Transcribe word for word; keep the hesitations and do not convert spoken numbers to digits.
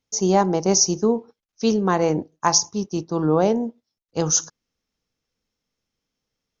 berezia merezi du filmaren azpitituluen euskara.